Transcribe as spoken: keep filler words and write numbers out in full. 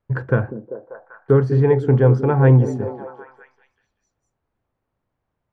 Kıta. Dört seçenek sunacağım sana, hangisi?